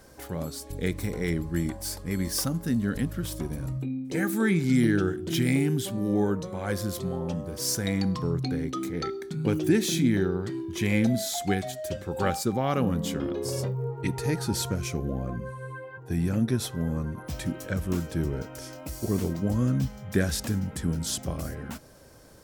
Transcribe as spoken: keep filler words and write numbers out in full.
Trust, aka REITs, may be something you're interested in. Every year, James Ward buys his mom the same birthday cake. But this year, James switched to Progressive Auto Insurance. It takes a special one, the youngest one to ever do it, or the one destined to inspire.